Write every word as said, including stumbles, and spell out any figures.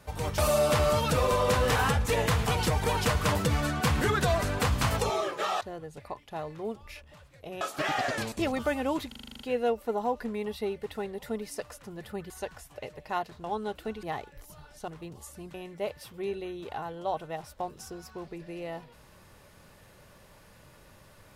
There's a cocktail launch, and yeah, we bring it all together for the whole community between the twenty-sixth and the twenty-sixth at the Carterton on the twenty-eighth. Some events, and that's really a lot of our sponsors will be there.